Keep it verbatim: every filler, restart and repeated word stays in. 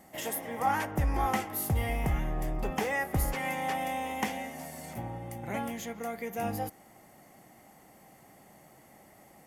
Якщо співатиму пісні, тобі пісні. Раніше прокидався